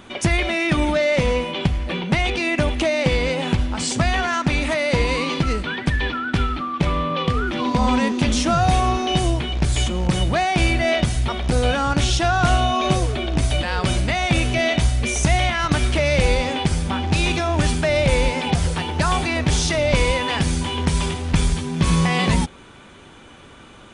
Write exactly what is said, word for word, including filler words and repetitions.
Take me away and make it okay. I swear I'll behave. You wanted control, so we waited. I put on a show. Now we're naked. You say I'm a kid. My ego is big. I don't give a shit. And